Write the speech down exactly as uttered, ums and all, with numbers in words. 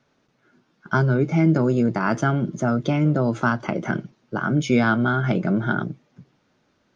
阿女聽到要打針就驚到發蹄騰攬住阿媽係咁喊